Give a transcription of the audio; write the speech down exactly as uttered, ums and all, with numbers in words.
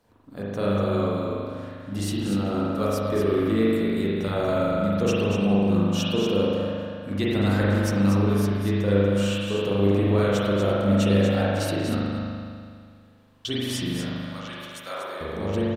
Это действительно двадцать первый век, и это не то, что модно, что-то где-то находиться на улице, где-то что-то выпивая, что-то отмечая, а действительно жить в себе, жить в здоровье, жить